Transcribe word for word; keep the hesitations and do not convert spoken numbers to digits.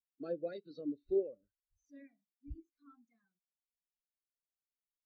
My wife is on the floor. Sir, please calm down.